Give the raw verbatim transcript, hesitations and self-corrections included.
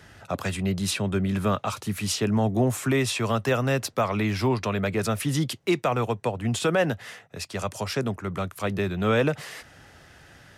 Après une édition deux mille vingt artificiellement gonflée sur Internet par les jauges dans les magasins physiques et par le report d'une semaine, ce qui rapprochait donc le Black Friday de Noël,